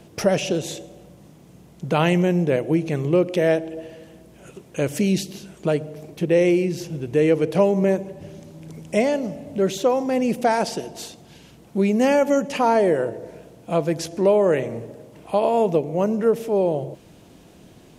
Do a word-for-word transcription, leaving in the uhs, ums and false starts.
precious diamond that we can look at a feast like today's, the Day of Atonement. And there's so many facets. We never tire of exploring all the wonderful